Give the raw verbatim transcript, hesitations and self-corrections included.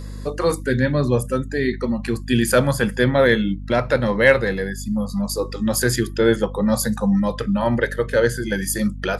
Nosotros tenemos bastante, como que utilizamos el tema del plátano verde, le decimos nosotros. No sé si ustedes lo conocen con otro nombre, creo que a veces le dicen